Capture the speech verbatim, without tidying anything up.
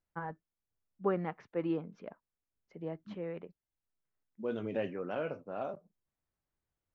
una buena experiencia. Sería chévere. Bueno, mira, yo la verdad.